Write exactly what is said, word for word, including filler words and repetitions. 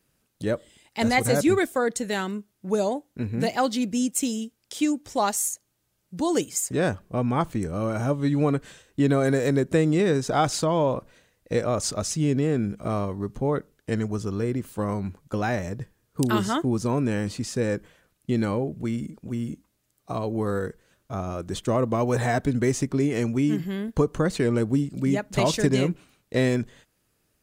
Yep. And that's, that's as you referred to them, Will, mm-hmm. the L G B T Q plus bullies. Yeah, a mafia, or however you want to, you know. And and the thing is, I saw a, a, a C N N uh, report, and it was a lady from GLAAD who was uh-huh. who was on there, and she said, you know, we we uh, were uh, distraught about what happened, basically, and we mm-hmm. put pressure, and like we we yep, talked sure to them, did. and